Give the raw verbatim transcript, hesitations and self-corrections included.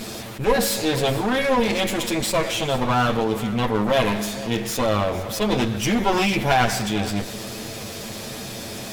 This is a really interesting section of the Bible if you've never read it. It's uh, some of the Jubilee passages. If